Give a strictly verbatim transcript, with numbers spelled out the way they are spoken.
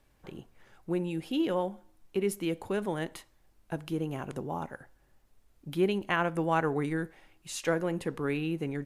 When you heal, it is the equivalent of getting out of the water. Getting out of the water where you're struggling to breathe and you're